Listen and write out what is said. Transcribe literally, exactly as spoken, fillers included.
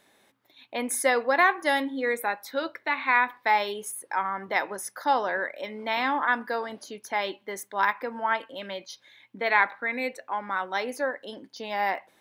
And so what I've done here is I took the half face um, that was color, and now I'm going to take this black and white image that I printed on my laser inkjet